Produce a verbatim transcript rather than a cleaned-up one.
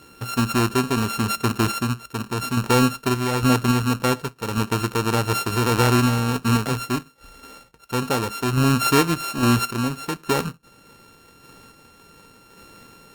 Акцентуєте, конечно, cinquenta por viagem na mesma taxa, para uma coisa que eu adorava fazer agora e não, e não consigo. Portanto, olha, foi muito cedo e o instrumento foi piano.